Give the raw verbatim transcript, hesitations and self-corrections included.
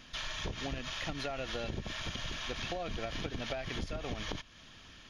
when it comes out of the, the plug that I put in the back of this other one.